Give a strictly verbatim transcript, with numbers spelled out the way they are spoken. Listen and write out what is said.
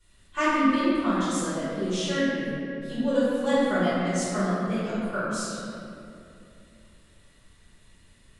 Had he been conscious of it, he assured me, he would have fled from it as from a thing accursed.